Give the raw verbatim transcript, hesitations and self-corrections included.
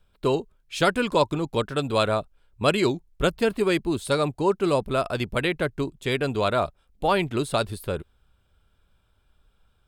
తో షటిల్ కాక్ను కొట్టడం ద్వారా మరియు ప్రత్యర్థి వైపు సగం కోర్టు లోపల అది పడేటట్టు చేయడం ద్వారా పాయింట్లు సాధిస్తారు.